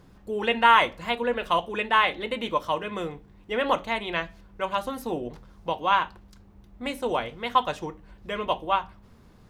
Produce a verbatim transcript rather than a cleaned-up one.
กูเล่นได้ให้กูเล่นเป็นเขากูเล่นได้เล่นได้ดีกว่าเขาด้วยมึงยังไม่หมดแค่นี้นะรองเท้าส้นสูงบอกว่าไม่สวยไม่เข้ากับชุดเดินมาบอกกูว่า